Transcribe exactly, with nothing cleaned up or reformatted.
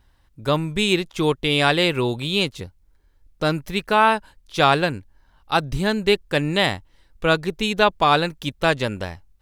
गंभीर चोटें आह्‌ले रोगियें च, तंत्रिका चालन अध्ययन दे कन्नै प्रगति दा पालन कीता जंदा ऐ।